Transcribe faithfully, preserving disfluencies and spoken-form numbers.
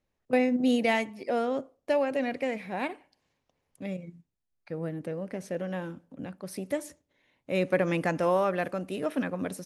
Pues mira, yo te voy a tener que dejar, eh, que bueno, tengo que hacer una- unas cositas, eh, pero me encantó hablar contigo, fue una conversación